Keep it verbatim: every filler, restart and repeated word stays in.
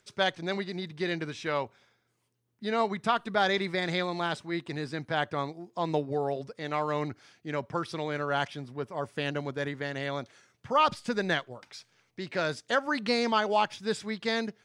respect, and then we need to get into the show. You know, we talked about Eddie Van Halen last week and his impact on on the world and our own, you know, personal interactions with our fandom with Eddie Van Halen. Props to the networks, because every game I watched this weekend,